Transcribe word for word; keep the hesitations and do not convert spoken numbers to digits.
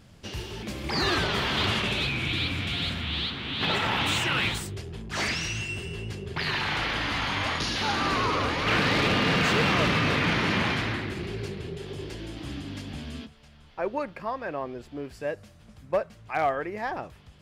I would comment on this moveset, but I already have.